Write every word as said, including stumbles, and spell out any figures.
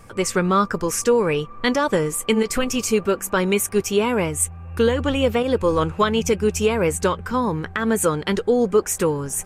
This remarkable story, and others, in the twenty-two books by Miss Gutierrez, globally available on juanita gutierrez dot com, Amazon and all bookstores.